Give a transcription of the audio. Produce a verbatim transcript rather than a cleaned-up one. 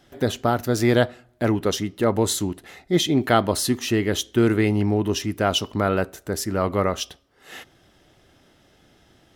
Test pártvezére elutasítja a bosszút, és inkább a szükséges törvényi módosítások mellett teszi le a garast.